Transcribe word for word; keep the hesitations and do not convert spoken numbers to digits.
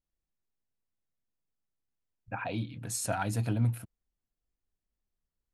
ده حقيقي، بس عايز اكلمك في